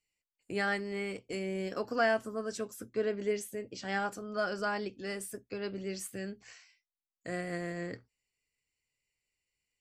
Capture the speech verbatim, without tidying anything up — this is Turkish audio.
Yani e, okul hayatında da çok sık görebilirsin. İş hayatında özellikle sık görebilirsin. E,